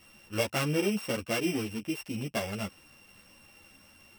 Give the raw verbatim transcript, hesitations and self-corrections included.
लोकांमेरेन सरकारी वैजकी स्किमी पावनात.